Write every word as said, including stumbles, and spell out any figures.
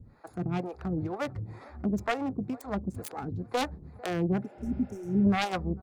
saradnje kao i uvek. Gospodine Kupičal, ako se slažete, ja bih zapitala jednu najavu